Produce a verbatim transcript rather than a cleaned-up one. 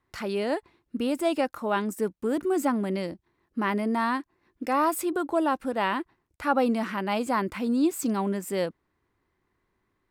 थायो, बे जायगाखौ आं जोबोद मोजां मोनो, मानोना गासैबो गलाफोरा थाबायनो हानाय जानथायनि सिङावनोजोब।